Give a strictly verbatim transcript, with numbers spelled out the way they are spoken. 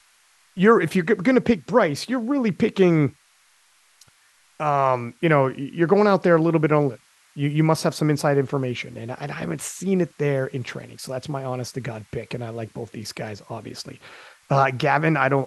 you're if you're going to pick Bryce, you're really picking. Um, you know, you're going out there a little bit on a limb. You you must have some inside information, and I, and I haven't seen it there in training. So that's my honest to God pick, and I like both these guys, obviously. Uh, Gavin, I don't